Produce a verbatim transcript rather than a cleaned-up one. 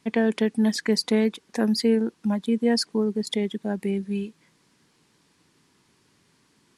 އެޑަލްޓް ޓެޓްނަސްގެ ސްޓޭޖް ތަމްސީލް މަޖީދިޔާ ސްކޫލުގެ ސްޓޭޖުގައި ބޭއްވި